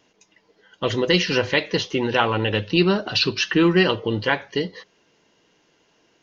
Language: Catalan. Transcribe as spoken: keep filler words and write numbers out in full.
Els mateixos efectes tindrà la negativa a subscriure el contracte